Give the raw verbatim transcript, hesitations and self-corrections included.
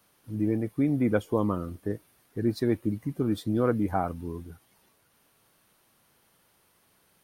Divenne quindi la sua amante e ricevette il titolo di signora di Harburg.